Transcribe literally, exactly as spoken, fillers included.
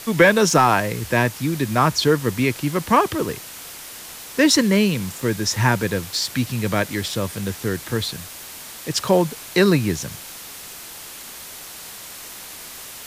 Ben Azai that you did not serve Rabbi Akiva properly. There's a name for this habit of speaking about yourself in the third person. It's called Iliism.